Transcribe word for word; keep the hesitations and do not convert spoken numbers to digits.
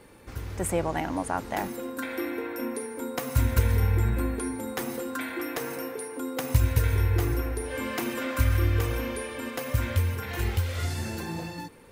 disabled animals out there.